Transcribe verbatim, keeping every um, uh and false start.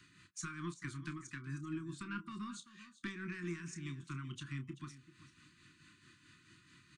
Sabemos que son temas que a veces no le gustan a todos, pero en realidad sí le gustan a mucha gente y pues